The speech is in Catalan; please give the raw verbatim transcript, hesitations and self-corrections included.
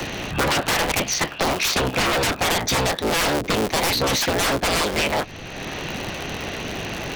Bona part d'aquest sector s'inclou en el paratge natural d'interès nacional de l'Albera.